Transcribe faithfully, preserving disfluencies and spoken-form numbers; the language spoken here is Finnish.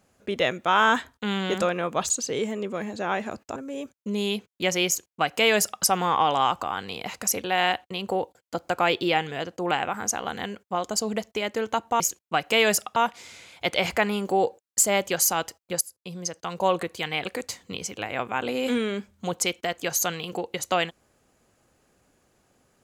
pidempää mm. ja toinen on vasta siihen, niin voihan se aiheuttaa. Niin, ja siis vaikka ei olisi samaa alaakaan, niin ehkä silleen, niin kuin totta kai iän myötä tulee vähän sellainen valtasuhde tietyllä tapaa. Siis vaikka ei olisi, että ehkä niin kuin se, että jos, oot, jos ihmiset on kolmekymmentä ja neljäkymmentä, niin sillä ei ole väliä. Mm. Mutta sitten, että jos, on niin kuin, jos toinen